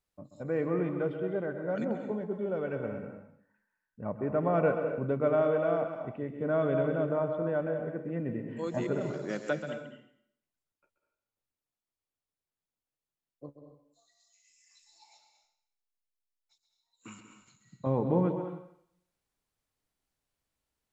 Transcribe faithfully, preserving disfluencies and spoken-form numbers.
හැබැයි ඒගොල්ලෝ ඉන්ඩස්ට්‍රි එක රැක ගන්න ඔක්කොම එකතු වෙලා වැඩ කරනවා. දැන් අපේ තමයි අර උදකලා වෙලා එක එක්කෙනා වෙන වෙන අදහස් වල යන එක තියෙන්නේ ඉතින්. ඔය නැත්තම් ඔව් බොහොම